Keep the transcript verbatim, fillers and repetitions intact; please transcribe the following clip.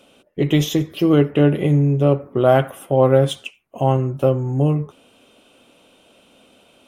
It is situated in the Black Forest on the Murg.